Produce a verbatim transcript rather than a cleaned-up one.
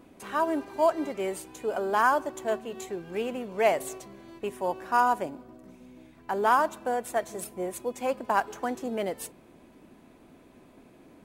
How important it is to allow the turkey to really rest before carving. A large bird such as this will take about twenty minutes.